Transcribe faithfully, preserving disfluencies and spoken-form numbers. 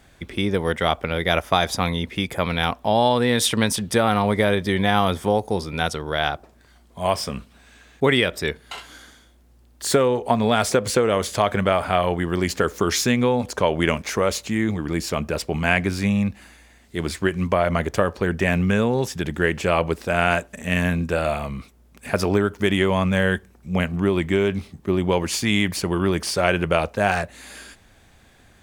E P that we're dropping. We got a five song E P coming out. All the instruments are done. All we got to do now is vocals, and that's a wrap. Awesome. What are you up to? So on the last episode, I was talking about how we released our first single. It's called We Don't Trust You. We released it on Decibel Magazine. It was written by my guitar player, Dan Mills. He did a great job with that, and um, has a lyric video on there. Went really good, really well received, so we're really excited about that.